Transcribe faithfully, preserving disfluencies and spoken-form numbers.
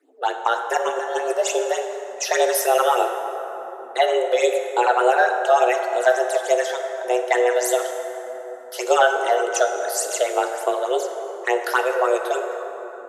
Bak antrenmanlardan gidişimde şöyle bir sıralama var. En büyük arabalara Touareg, o zaten Türkiye'de çok denk gelmemiz zor. Tiguan en çok şey vakıf olduğumuz, hem kabin boyutu